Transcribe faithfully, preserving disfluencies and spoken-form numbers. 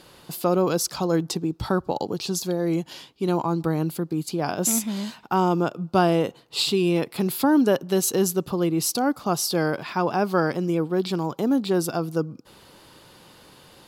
The photo is colored to be purple, which is very, you know, on brand for B T S. Mm-hmm. Um, but she confirmed that this is the Pleiades star cluster. However, in the original images of the